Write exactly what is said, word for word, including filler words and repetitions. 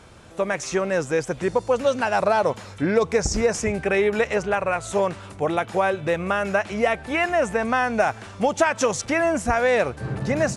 tome acciones de este tipo, pues no es nada raro. Lo que sí es increíble es la razón por la cual demanda y a quiénes demanda. Muchachos, ¿quieren saber quiénes